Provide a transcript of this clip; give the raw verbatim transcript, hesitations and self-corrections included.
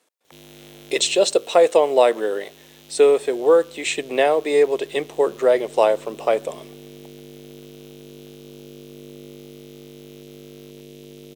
It's just a Python library, so if it worked, you should now be able to import Dragonfly from Python.